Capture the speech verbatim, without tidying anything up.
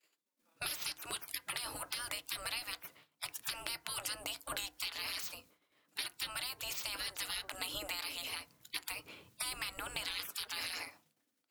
Mister ਆਪਣੇ hotel ਦੇ ਕਮਰੇ ਵਿੱਚ ਇੱਕ ਚੰਗੇ ਭੋਜਨ ਦੀ ਉਡੀਕ ਕਰ ਰਿਹਾ ਸੀ, ਪਰ ਕਮਰੇ ਦੀ ਸੇਵਾ ਜਵਾਬ ਨਹੀਂ ਦੇ ਰਹੀ ਹੈ ਅਤੇ ਇਹ ਮੈਨੂੰ ਨਿਰਾਸ਼ ਕਰ ਰਿਹਾ ਹੈ।